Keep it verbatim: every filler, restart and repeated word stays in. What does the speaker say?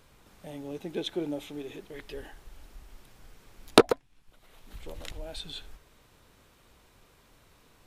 angle. I think that's good enough for me to hit right there. Drop my glasses.